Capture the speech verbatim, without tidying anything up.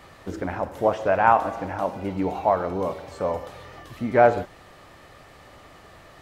It's going to help flush that out, and it's going to help give you a harder look. So if you guys are